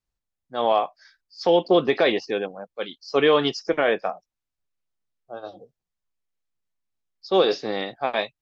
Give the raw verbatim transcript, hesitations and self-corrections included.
のは、相当でかいですよ、でもやっぱり。それ用に作られた。うん、そうですね。はい。